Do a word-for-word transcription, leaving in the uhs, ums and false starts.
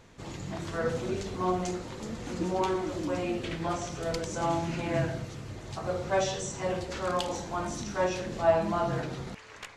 And for a brief moment, we mourned the way and luster of his own hair, of a precious head of curls once treasured by a mother,